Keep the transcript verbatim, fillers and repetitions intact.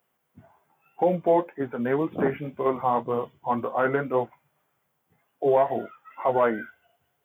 Home port is the naval station Pearl Harbor on the island of Oahu, Hawaii.